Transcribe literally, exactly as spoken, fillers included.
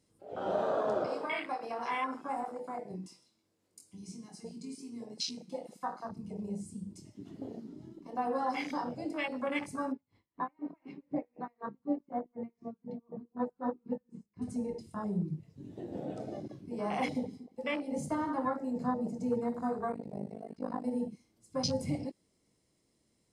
Are you worried about me? I am quite heavily pregnant. Are you seeing that? So if you do see me on the tube, get the fuck up and give me a seat. And I will. I'm going to Edinburgh next month. I am quite heavily pregnant. I'm going to Edinburgh next month. I've got cutting it fine. Yeah. The venue, the stand are working in Comedy today, and they're quite worried about it. They're like, do you have any special technical